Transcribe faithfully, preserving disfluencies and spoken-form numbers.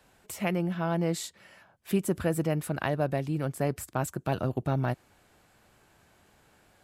Henning Harnisch, Vizepräsident von Alba Berlin und selbst Basketball-Europameister.